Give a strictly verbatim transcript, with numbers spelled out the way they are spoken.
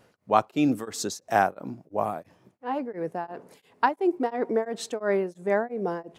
Joaquin versus Adam. Why? I agree with that. I think mar marriage story is very much